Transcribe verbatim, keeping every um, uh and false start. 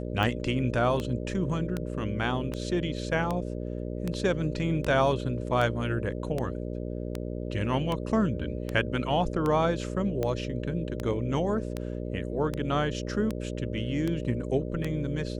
nineteen thousand two hundred from Mound City South, and seventeen thousand five hundred at Corinth. General McClernand had been authorized from Washington to go north and organize troops to be used in opening the Mississippi